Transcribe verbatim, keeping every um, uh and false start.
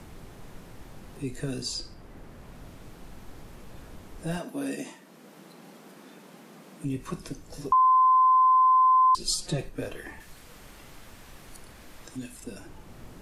because that way, when you put the glue, it stick better than if the